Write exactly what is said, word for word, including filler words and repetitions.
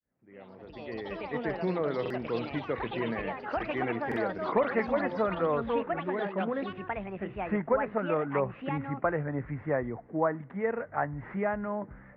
Digamos, así que este es uno de los rinconcitos que tiene, que tiene el geriátrico. Jorge, ¿cuáles son los lugares comunes? Principales beneficiarios? Sí, ¿cuáles son los, los principales beneficiarios? Cualquier anciano